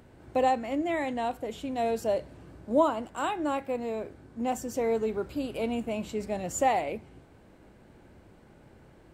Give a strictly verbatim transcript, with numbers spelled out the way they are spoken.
But I'm in there enough that she knows that, one, I'm not going to necessarily repeat anything she's going to say.